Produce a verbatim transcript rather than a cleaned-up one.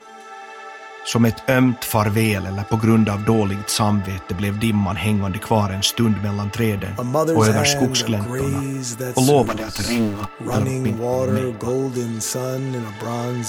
Som ett ömt farväl eller på grund av dåligt samvete blev dimman hängande kvar en stund mellan träden och över skogsgläntorna och lovade att ringa eller